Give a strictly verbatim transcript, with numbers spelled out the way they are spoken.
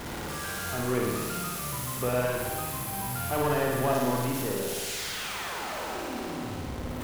I'm ready. But I want to add one more detail.